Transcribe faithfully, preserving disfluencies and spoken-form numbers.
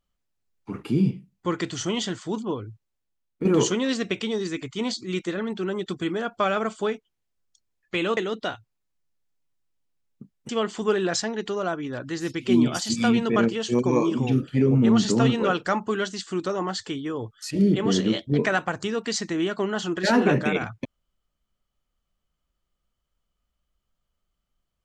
¿Por qué? Porque tu sueño es el fútbol. Tu Pero, sueño desde pequeño, desde que tienes literalmente un año, tu primera palabra fue pelota, pelota. Lleva el fútbol en la sangre toda la vida, desde pequeño. sí, Has estado sí, viendo pero partidos yo, conmigo. yo quiero un Hemos estado montón. yendo al campo y lo has disfrutado más que yo. Sí, pero Hemos, yo eh, quiero... cada partido que se te veía con una sonrisa en la Cállate. cara.